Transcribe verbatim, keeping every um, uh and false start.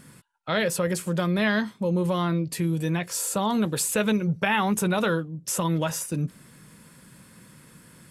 All right, so I guess we're done there. We'll move on to the next song, number seven, Bounce, another song less than